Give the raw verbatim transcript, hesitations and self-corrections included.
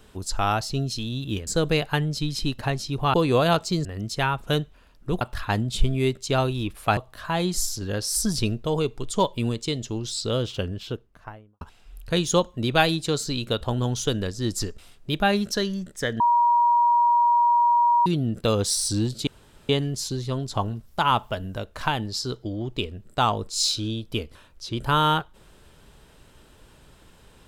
普查、星期一也设备安机器开机化，若有要进能加分。如果谈签约交易，反开始的事情都会不错，因为建筑十二神是开嘛。可以说礼拜一就是一个通通顺的日子。礼拜一这一整运的时间，师兄从大本的看是五点到七点，其他